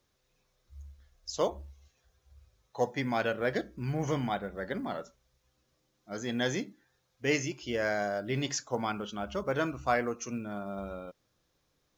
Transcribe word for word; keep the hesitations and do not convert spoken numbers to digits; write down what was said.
ሶ ኮፒም አደረግን ሙቭም አደረግን ማለት ነው ስለዚህ እነዚህ ቤዚክ የሊነክስ ኮማንዶች ናቸው በደንብ ፋይሎቹን